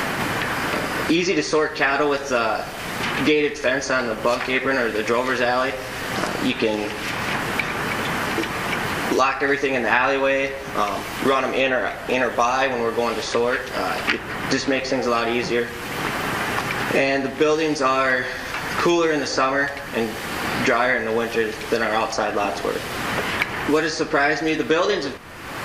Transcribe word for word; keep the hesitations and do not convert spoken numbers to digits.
Easy to sort cattle with a gated fence on the bunk apron or the drover's alley. You can lock everything in the alleyway, um, run them in or in or by when we're going to sort. Uh, it just makes things a lot easier. And the buildings are cooler in the summer and drier in the winter than our outside lots were. What has surprised me, the buildings